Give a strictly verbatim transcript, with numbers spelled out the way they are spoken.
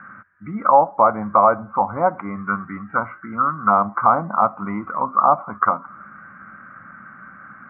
Wie auch bei den beiden vorhergehenden Winterspielen nahm kein Athlet aus Afrika teil.